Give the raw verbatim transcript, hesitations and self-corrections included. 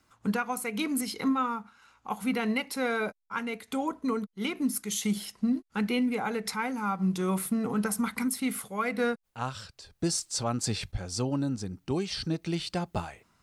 Und daraus ergeben sich immer auch wieder nette Anekdoten und Lebensgeschichten, an denen wir alle teilhaben dürfen. Und das macht ganz viel Freude. Acht bis zwanzig Personen sind durchschnittlich dabei.